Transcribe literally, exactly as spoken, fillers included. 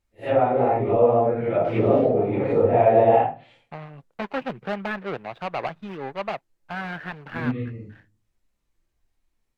ใช่ไหมเวลาอยู่เรามันแบบหิวแล้วโมโหหิวไม่สนใจอะไรแล้วอืมเออก็เห็นเพื่อนบ้านอื่นเนาะชอบแบบว่าหิวก็แบบอ่าหั่นอืผักม